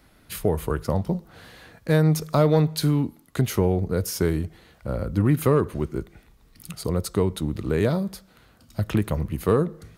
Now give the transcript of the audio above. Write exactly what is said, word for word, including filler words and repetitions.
four, for example, and I want to control, let's say, uh, the reverb with it. So let's go to the layout. I click on reverb,